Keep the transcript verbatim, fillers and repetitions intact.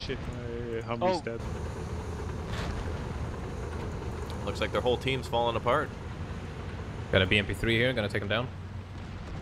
Shit, my Humvee's oh. dead. Looks like their whole team's falling apart. Got a B M P three here, gonna take him down.